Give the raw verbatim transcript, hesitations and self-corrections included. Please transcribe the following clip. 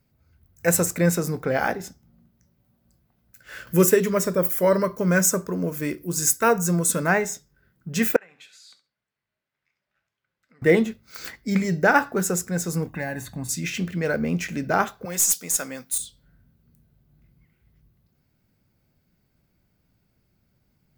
essas crenças nucleares, você, de uma certa forma, começa a promover os estados emocionais diferentes. Entende? E lidar com essas crenças nucleares consiste em, primeiramente, lidar com esses pensamentos.